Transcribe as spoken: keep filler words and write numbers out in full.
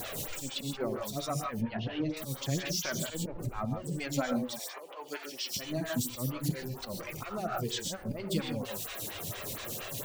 Przedsiębiorca zapewnia, że jest to część szerszego planu zmierzającego do wyczyszczenia historii kredytowej, a nadwyżkę będzie można